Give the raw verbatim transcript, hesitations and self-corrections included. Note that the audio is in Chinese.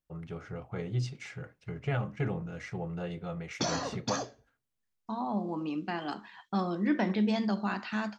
我们就是会一起吃，就是这样，这种的是我们的一个美食的习惯。哦，我明白了。呃，日本这边的话，它